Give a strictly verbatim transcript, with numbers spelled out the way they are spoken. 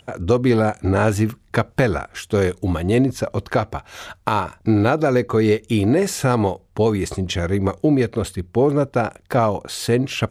dobila naziv kapela, što je umanjenica od kapa, a nadaleko je i ne samo povjesničarima umjetnosti poznata kao Saint